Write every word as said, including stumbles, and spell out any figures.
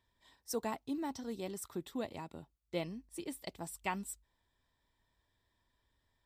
Sogar immaterielles Kulturerbe, denn sie ist etwas ganz